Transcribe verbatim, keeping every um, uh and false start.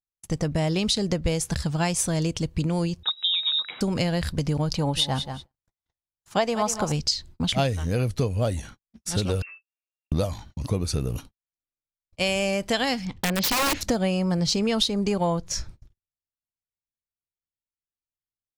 את הבעלים של The Best, החברה הישראלית לפינוי, תום ערך בדירות ירושה. פרדי מוסקוביץ', מה שלומך? היי, ערב טוב, היי. בסדר. תודה, הכל בסדר. תראה, אנשים נפטרים, אנשים יורשים דירות.